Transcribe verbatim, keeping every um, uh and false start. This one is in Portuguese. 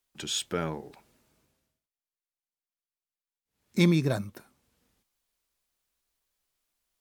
To spell. Imigrante.